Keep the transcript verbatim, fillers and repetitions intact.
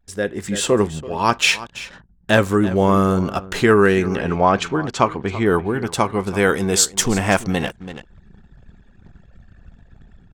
is that if you sort of watch everyone appearing and watch, we're going to talk over here, we're going to talk over there in this two and a half minute.